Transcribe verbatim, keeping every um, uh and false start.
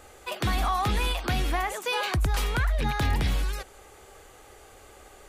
My only, my bestie.